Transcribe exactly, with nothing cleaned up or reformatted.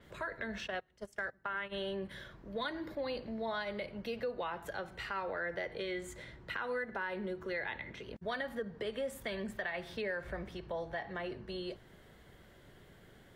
partnership to start buying one point one gigawatts of power that is powered by nuclear energy. One of the biggest things that I hear from people that might be